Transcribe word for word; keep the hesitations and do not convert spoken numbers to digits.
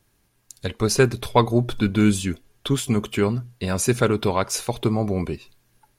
Elle possède trois groupes de deux yeux, tous nocturnes, et un céphalothorax fortement bombé.